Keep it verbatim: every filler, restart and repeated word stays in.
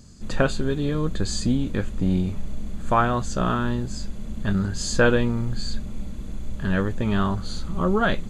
test video to see if the file size and the settings and everything else are right.